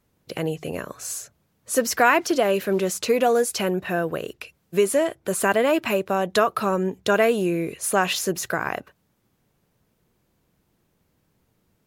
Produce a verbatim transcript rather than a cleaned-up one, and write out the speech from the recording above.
anything else. Subscribe today from just two dollars ten per week. Visit thesaturdaypaper.com.au slash subscribe.